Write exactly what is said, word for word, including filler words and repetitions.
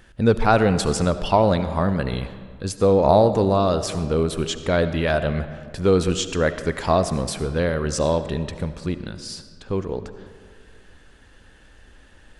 In the patterns was an appalling harmony, as though all the laws from those which guide the atom to those which direct the cosmos were there, resolved into completeness, totaled.